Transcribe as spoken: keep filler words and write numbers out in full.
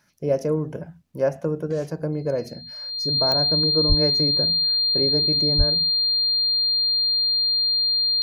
तर याच्या उलटं जास्त होतं तर याचा कमी करायचं. बारा कमी करून घ्यायचं इथं, तर इथं किती येणार